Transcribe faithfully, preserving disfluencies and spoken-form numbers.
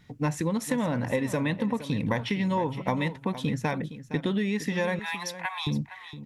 na segunda semana, eles aumentam um pouquinho, bate de novo, aumenta um pouquinho, sabe? E tudo isso gera ganhos pra mim.